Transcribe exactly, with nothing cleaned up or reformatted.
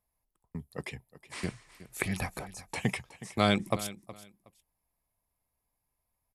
Hm, okay, okay. Ja, ja. Vielen Dank. Danke, danke. Nein, abs